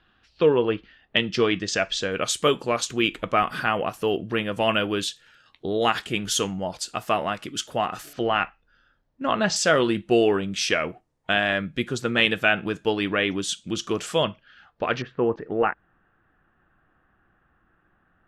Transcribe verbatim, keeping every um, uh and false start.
thoroughly enjoyed this episode. I spoke last week about how I thought Ring of Honor was lacking somewhat. I felt like it was quite a flat, not necessarily boring show, um, because the main event with Bully Ray was, was good fun, but I just thought it lacked